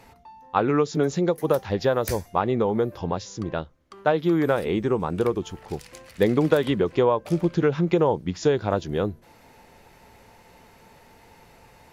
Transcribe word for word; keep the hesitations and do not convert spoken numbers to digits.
알룰로스는 생각보다 달지 않아서 많이 넣으면 더 맛있습니다. 딸기우유나 에이드로 만들어도 좋고 냉동 딸기 몇 개와 콩포트를 함께 넣어 믹서에 갈아주면